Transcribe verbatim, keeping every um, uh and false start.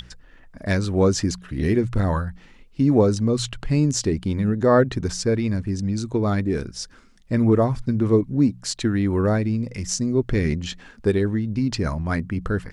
As was his creative power, he was most painstaking in regard to the setting of his musical ideas, and would often devote weeks to rewriting a single page that every detail might be perfect.